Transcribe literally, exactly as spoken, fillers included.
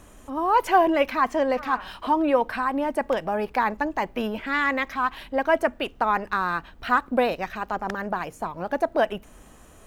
อ๋อเชิญเลยค่ะเชิญเลยค่ะห้องโยคะเนี่ยจะเปิดบริการตั้งแต่ตีห้านะคะแล้วก็จะปิดตอนอ่าพักเบรกอะค่ะตอนประมาณบ่ายสองแล้วก็จะเปิดอีก